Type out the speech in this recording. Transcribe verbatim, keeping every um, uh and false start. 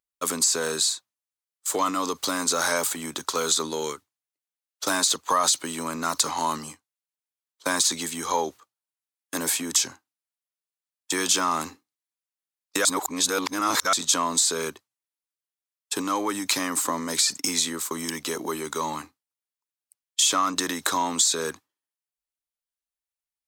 eleven says, "For I know the plans I have for you, declares the Lord, plans to prosper you and not to harm you, plans to give you hope and a future." Dear John, John said, "To know where you came from makes it easier for you to get where you're going." Sean Diddy Combs said,